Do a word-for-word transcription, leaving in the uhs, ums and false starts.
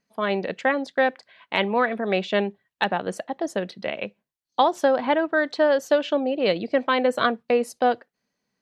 find a transcript and more information about this episode today. Also, head over to social media. You can find us on Facebook,